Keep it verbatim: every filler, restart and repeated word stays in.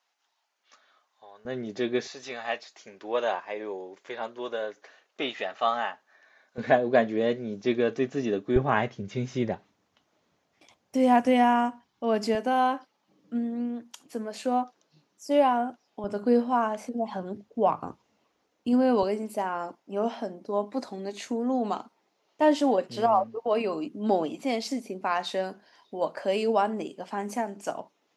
哦，那你这个事情还是挺多的，还有非常多的备选方案。我感我感觉你这个对自己的规划还挺清晰的。对呀，对呀，我觉得，嗯，怎么说？虽然我的规划现在很广，因为我跟你讲，有很多不同的出路嘛。但是我知道，嗯如果有某一件事情发生，我可以往哪个方向走。